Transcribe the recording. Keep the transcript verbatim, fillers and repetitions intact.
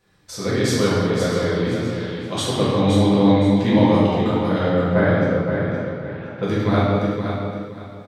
Ezt az egész folyamatvezetőt, azt sokat módon ti magatok bejött. Tehát itt már